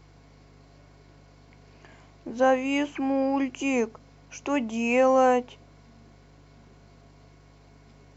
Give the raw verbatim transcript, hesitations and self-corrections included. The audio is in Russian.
завис мультик что делать